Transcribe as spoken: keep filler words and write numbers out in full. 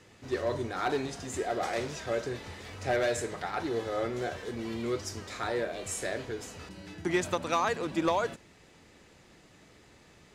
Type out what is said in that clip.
Die Originale nicht, die sie aber eigentlich heute teilweise im Radio hören, nur zum Teil als Samples. Du gehst dort rein und die Leute